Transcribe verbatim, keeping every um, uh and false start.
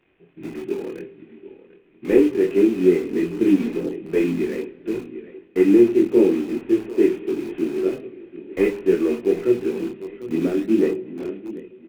di vigore, mentre che egli è nel primo ben diretto e nel secondo se stesso misura, esser non può cagione di mal diletto.